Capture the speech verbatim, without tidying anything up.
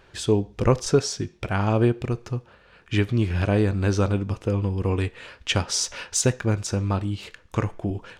Jsou procesy právě proto, že v nich hraje nezanedbatelnou roli čas, sekvence malých kroků,